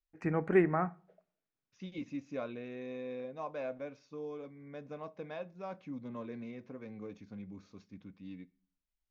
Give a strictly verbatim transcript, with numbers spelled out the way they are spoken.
Mattino prima? Sì, sì, sì, alle... no, beh, verso mezzanotte e mezza chiudono le metro e vengo- e ci sono i bus sostitutivi.